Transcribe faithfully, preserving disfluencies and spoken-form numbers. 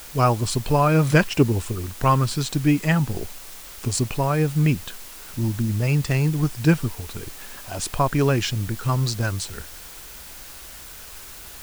While the supply of vegetable food promises to be ample, the supply of meat will be maintained with difficulty as population becomes denser.